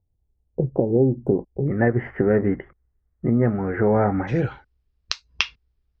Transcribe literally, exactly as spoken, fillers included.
Eka yaitu eine abaishiki babiri n'enyamwonjo ow'aha muheru.